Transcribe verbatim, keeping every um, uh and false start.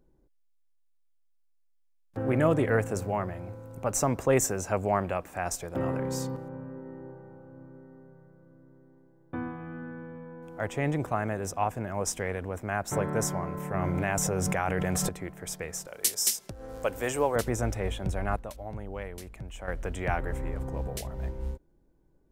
We know the Earth is warming, but some places have warmed up faster than others. Our changing climate is often illustrated with maps like this one from NASA's Goddard Institute for Space Studies. But visual representations are not the only way we can chart the geography of global warming.